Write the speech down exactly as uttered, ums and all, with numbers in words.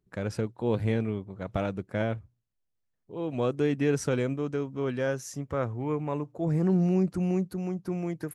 O cara saiu correndo com a parada do carro. Ô, mó doideira, só lembro de eu olhar assim pra rua, o maluco correndo muito, muito, muito, muito.